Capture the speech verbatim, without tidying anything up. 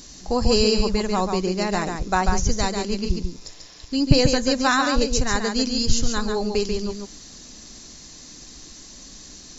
Correio Roberval Beregaray, bairro Cidade Alegria. Limpeza de vala e retirada de lixo na rua Umbelino